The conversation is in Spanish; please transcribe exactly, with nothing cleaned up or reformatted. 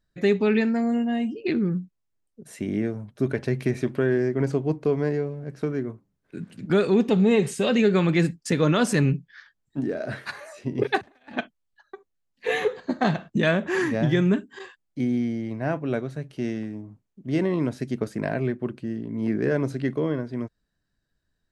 Estoy volviendo con una de Iquique, po. Sí, tú cachai que siempre con esos gustos medio exóticos. Gu- Gustos muy exóticos, como que se conocen. Ya, sí, ¿Ya? ¿Y qué ya. onda? Y nada, pues la cosa es que vienen y no sé qué cocinarle porque ni idea, no sé qué comen, así no.